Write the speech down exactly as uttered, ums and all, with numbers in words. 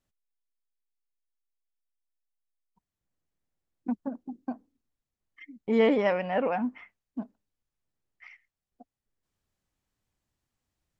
Iya iya benar bang.